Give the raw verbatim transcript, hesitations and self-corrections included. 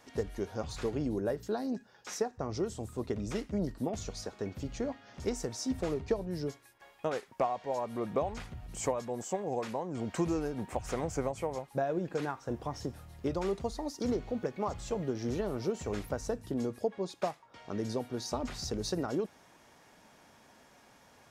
tels que Her Story ou Lifeline, certains jeux sont focalisés uniquement sur certaines features, et celles-ci font le cœur du jeu. Non mais par rapport à Bloodborne, sur la bande son, Rock Band, ils ont tout donné, donc forcément c'est vingt sur vingt. Bah oui connard, c'est le principe. Et dans l'autre sens, il est complètement absurde de juger un jeu sur une facette qu'il ne propose pas. Un exemple simple, c'est le scénario